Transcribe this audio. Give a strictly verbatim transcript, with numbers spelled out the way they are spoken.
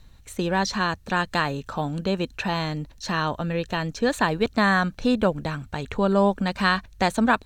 ศรีราชาตราไก่ของเดวิดแทรนชาวอเมริกันเชื้อสายเวียดนามที่โด่งดังไปทั่วโลกนะคะแต่สำหรับ